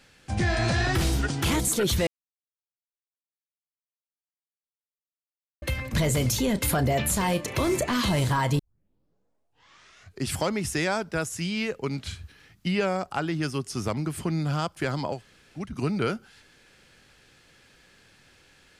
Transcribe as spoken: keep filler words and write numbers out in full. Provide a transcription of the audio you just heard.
Herzlich willkommen. Präsentiert von der Zeit und Ahoi Radio. Ich freue mich sehr, dass Sie und ihr alle hier so zusammengefunden habt. Wir haben auch gute Gründe.